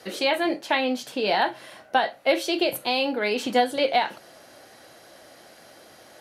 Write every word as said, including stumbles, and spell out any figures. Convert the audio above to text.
She hasn't changed here, but if she gets angry, she does let out